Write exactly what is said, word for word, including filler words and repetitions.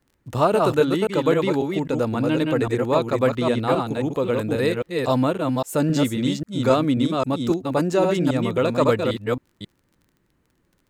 ಭಾರತದಲ್ಲಿ ಕಬಡ್ಡಿ ಒಕ್ಕೂಟದ ಮನ್ನಣೆ ಪಡೆದಿರುವ ಕಬಡ್ಡಿಯ ನಾಲ್ಕು ರೂಪಗಳೆಂದರೆ ಅಮರ್, ಸಂಜೀವಿನಿ, ಗಾಮಿನಿ ಮತ್ತು ಪಂಜಾಬಿ ನಿಯಮಗಳ ಕಬಡ್ಡಿ.